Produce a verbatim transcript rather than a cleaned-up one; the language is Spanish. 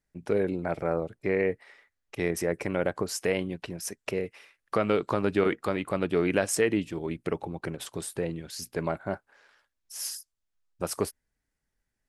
punto del narrador que, que decía que no era costeño, que no sé qué. Cuando, cuando yo, vi- cuando, y cuando yo vi la serie, yo vi, pero como que no es costeño, este man, ja, es más costeño.